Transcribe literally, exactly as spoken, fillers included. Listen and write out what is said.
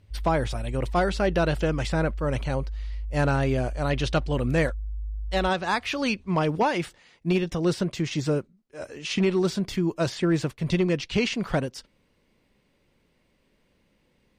It's Fireside. I go to fireside dot f m, I sign up for an account, and I uh, and I just upload them there. And I've actually, my wife needed to listen to, she's a, uh, she needed to listen to a series of continuing education credits